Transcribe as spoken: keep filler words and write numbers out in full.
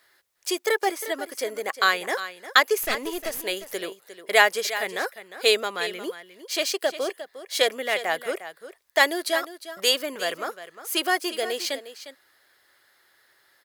చిత్ర పరిశ్రమకు చెందిన ఆయన అతి సన్నిహిత స్నేహితులు రాజేష్ ఖన్నా, హేమమాలిని, శశి కపూర్, షర్మిలా ఠాగూర్, తనూజ, దేవేన్ వర్మ, శివాజీ గణేశన్